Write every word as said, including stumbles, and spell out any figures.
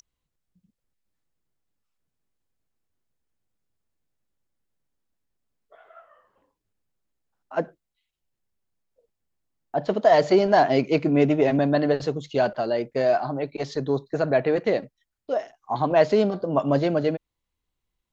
अ- अच्छा, पता है, ऐसे ही ना एक, एक मेरी भी मैं, मैंने वैसे कुछ किया था। लाइक हम एक ऐसे दोस्त के साथ बैठे हुए थे, तो हम ऐसे ही मतलब मजे मजे में